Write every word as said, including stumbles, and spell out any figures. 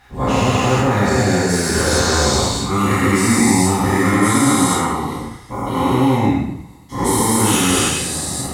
Потом просто